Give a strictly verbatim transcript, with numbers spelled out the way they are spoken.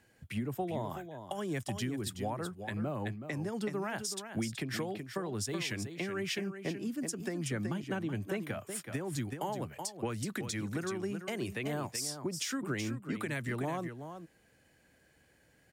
Beautiful lawn. All you have to do is water and mow, and they'll do the rest. Weed control, fertilization, aeration, and even some things you might not even think of. They'll do all of it, while you can do literally anything else. With TruGreen, you can have your lawn